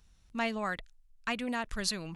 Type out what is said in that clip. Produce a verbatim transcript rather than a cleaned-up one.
My lord, I do not presume,